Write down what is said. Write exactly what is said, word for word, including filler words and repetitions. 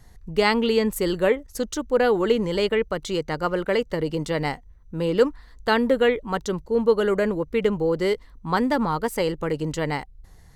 Ganglion செல்கள் சுற்றுப்புற ஒளி நிலைகள் பற்றிய தகவல்களைத் தருகின்றன, மேலும் தண்டுகள் மற்றும் கூம்புகளுடன் ஒப்பிடும்போது மந்தமாக செயல்படுகின்றன.